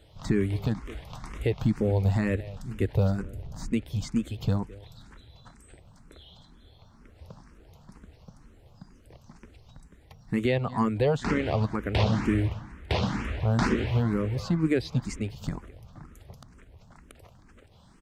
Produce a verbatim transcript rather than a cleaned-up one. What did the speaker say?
too. You can hit people in the head and get the sneaky, sneaky kill. And again, on their screen, I look like a normal dude. Alright, here we go. Let's see if we get a sneaky, sneaky kill.